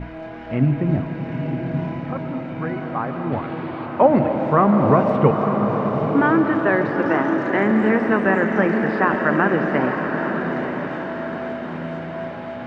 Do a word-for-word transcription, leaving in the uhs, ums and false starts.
Anything else? Custom Spray five in one. Only from Rust-Oleum. Mom deserves the best, and there's no better place to shop for Mother's Day.